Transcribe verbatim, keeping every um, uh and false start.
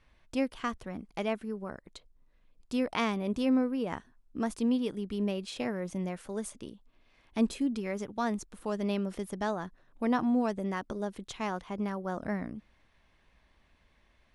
Dear Catherine at every word. Dear Anne and dear Maria must immediately be made sharers in their felicity, and two dears at once before the name of Isabella were not more than that beloved child had now well earned.